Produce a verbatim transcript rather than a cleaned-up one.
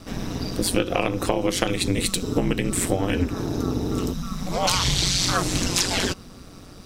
Das wird Ahrenkau wahrscheinlich nicht unbedingt freuen.